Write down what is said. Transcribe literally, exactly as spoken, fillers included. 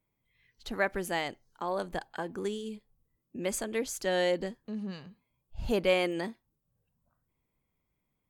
to represent all of the ugly, misunderstood, mm-hmm. hidden,